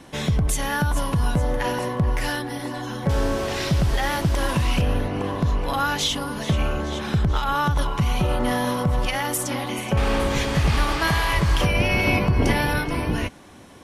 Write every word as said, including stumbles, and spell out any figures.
Tell the world I'm coming home. Let the rain wash away all the pain of yesterday.